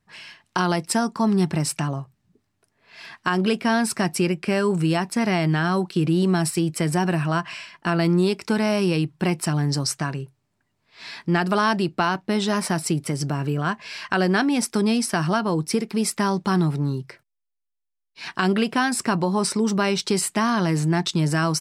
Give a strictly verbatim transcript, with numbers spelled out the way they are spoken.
ale celkom neprestalo. Anglikánska cirkev viaceré náuky Ríma síce zavrhla, ale niektoré jej predsa len zostali. Nadvlády pápeža sa síce zbavila, ale namiesto nej sa hlavou cirkvi stal panovník. Anglikánska bohoslužba ešte stále značne zaostala